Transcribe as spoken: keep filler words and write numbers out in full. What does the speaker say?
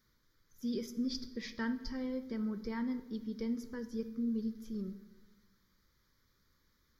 Sie ist nicht Bestandteil der modernen evidenzbasierten Medizin.